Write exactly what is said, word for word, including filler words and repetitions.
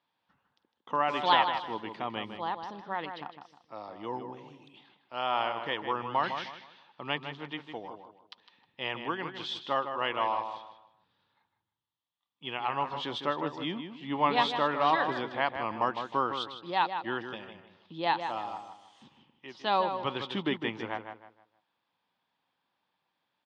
Karate Flaps. Chops will be coming. Flaps and Karate Chops. Uh, your way. Uh, okay, we're in March of nineteen fifty-four. And we're going to just start right off. You know, I don't know if I should start with you. You want yeah, to start it off because sure. it happened on March first. Yeah. Your thing. Yes. Uh, so, but there's two big things that happen.